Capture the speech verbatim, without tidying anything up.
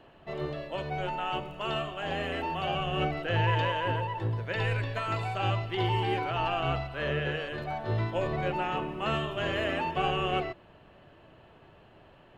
Okna malematte, dverka zavirate, okna malematte.